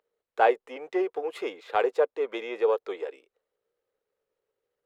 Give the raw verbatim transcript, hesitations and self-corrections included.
তাই তিনটেয় পৌঁছেই সাড়ে চারটেয় বেরিয়ে যাওয়ার তৈয়ারি।